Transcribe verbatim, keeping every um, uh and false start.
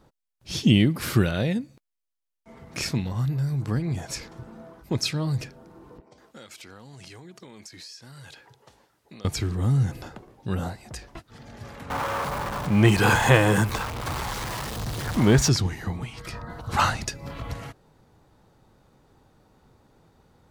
You crying? Come on now, bring it. What's wrong? After all, you're the one who's sad. Not to run, right? Need a hand. This is where you're weak, right?